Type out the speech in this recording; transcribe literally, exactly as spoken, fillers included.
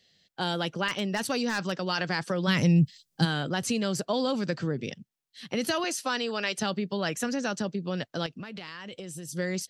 uh, like Latin. That's why you have like a lot of Afro-Latin uh, Latinos all over the Caribbean. And it's always funny when I tell people, like, sometimes I'll tell people, like, my dad is this very